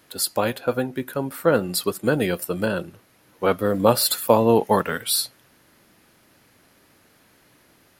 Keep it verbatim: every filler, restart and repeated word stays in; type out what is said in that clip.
Despite having become friends with many of the men, Weber must follow orders.